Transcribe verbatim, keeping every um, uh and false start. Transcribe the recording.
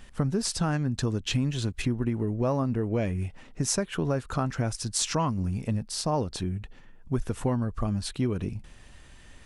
From this time until the changes of puberty were well underway, his sexual life contrasted strongly in its solitude with the former promiscuity.